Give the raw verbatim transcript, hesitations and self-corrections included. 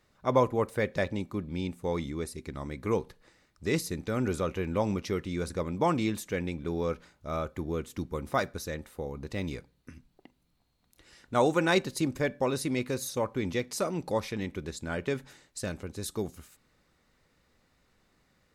about what Fed tightening could mean for U S economic growth. This, in turn, resulted in long maturity U S government bond yields trending lower uh, towards two point five percent for the ten-year. Now, overnight, it seemed Fed policymakers sought to inject some caution into this narrative. San Francisco